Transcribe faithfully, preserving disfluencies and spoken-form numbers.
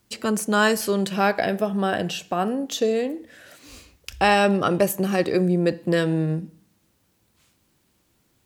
Ganz nice, so 'n Tag einfach mal entspannen, chillen. Ähm, am besten halt irgendwie mit 'nem